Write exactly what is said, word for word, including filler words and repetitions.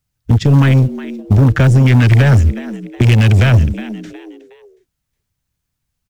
În cel mai bun caz îi enervează. Îi enervează.